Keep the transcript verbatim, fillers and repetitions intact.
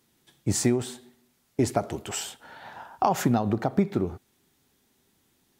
e seus estatutos. Ao final do capítulo,